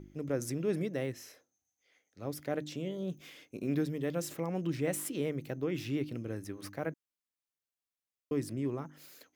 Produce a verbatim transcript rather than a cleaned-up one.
no Brasil em dois mil e dez. Lá os caras tinham... Em dois mil e dez nós falavam do G S M, que é dois G aqui no Brasil. Os caras... dois mil lá,